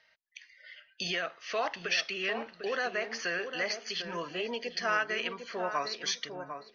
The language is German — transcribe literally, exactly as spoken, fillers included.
Ihr Fortbestehen oder Wechsel lässt sich nur wenige Tage im Voraus bestimmen.